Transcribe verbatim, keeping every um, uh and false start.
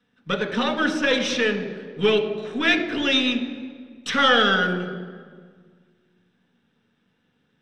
But the conversation will quickly turn